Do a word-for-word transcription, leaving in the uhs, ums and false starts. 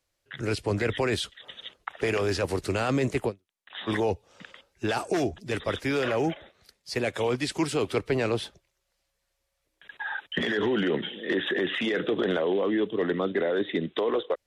responder por eso. Pero desafortunadamente cuando colgó la U del partido de la U, se le acabó el discurso, doctor Peñalosa. Mire, Julio, es, es cierto que en la U ha habido problemas graves y en todos los partidos